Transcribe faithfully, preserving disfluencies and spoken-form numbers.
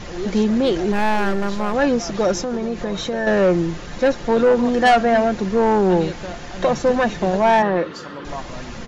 They make lah, lama. Why you got so many questions? Just follow me lah where I want to go. Talk so much for what?